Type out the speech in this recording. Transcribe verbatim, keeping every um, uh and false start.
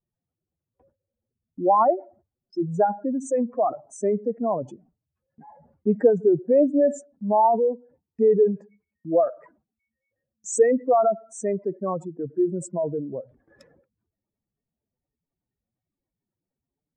Why? It's exactly the same product, same technology. Because their business model didn't work. Same product, same technology, their business model didn't work.